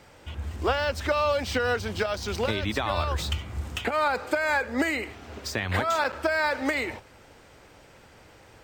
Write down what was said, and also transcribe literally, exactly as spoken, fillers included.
Let's go, insurers and adjusters. Let's eighty dollars. Go. Cut that meat. Sandwich. Cut that meat.